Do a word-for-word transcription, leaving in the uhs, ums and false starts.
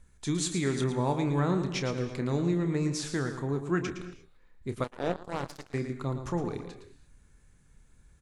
Two spheres revolving around each other can only remain spherical if rigid. If at all plastic, they become prolate.